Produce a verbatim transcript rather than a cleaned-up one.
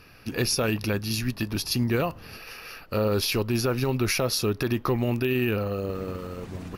S A Igla dix-huit et de Stinger. Euh, sur des avions de chasse télécommandés, euh, bon,